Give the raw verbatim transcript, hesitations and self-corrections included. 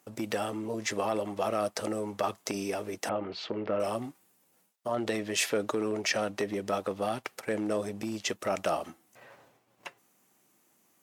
Abhidham Ujvalam Bharatanum Bhakti Avitam Sundaram Ande Vishva Guruncha Divya Bhagavat Prem Nohi Bija Pradam.